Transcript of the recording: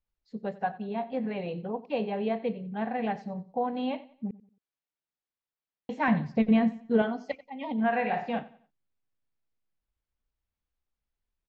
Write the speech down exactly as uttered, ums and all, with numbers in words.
supuesta tía, y reveló que ella había tenido una relación con él seis años, tenían, duraron seis años en una relación.